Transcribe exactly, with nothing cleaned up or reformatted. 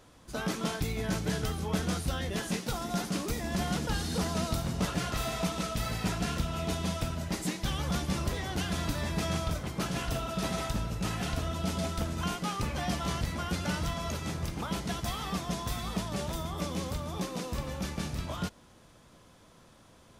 María de los Buenos Aires, si todo estuviera mejor. Matador, matador, si todo estuviera mejor. Matador, matador, ¿a dónde vas, matador? Matador.